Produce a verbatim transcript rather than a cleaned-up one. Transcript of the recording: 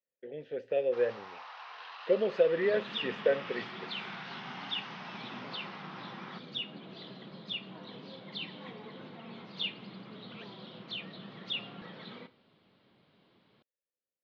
según su estado de ánimo. ¿Cómo sabrías si están tristes?